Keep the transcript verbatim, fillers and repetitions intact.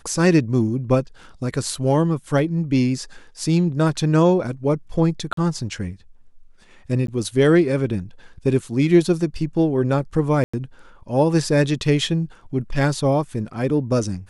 excited mood, but, like a swarm of frightened bees, seemed not to know at what point to concentrate. And it was very evident that if leaders of the people were not provided, all this agitation would pass off in idle buzzing.